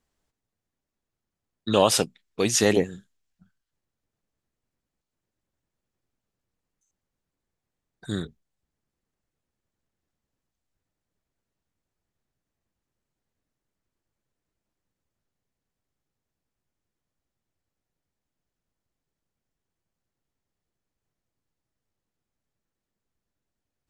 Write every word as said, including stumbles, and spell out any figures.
Nossa, pois é, né? Hum.